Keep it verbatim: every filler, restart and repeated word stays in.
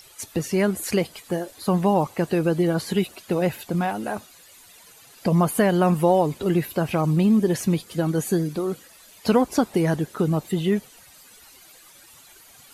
speciellt släkte som vakat över deras rykte och eftermäle. De har sällan valt att lyfta fram mindre smickrande sidor, trots att det hade kunnat fördjupa